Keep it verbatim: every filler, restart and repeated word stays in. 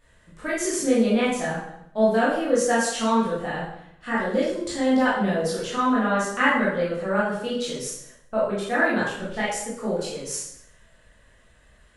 Princess Mignonetta, although he was thus charmed with her, had a little turned-up nose which harmonized admirably with her other features, but which very much perplexed the courtiers.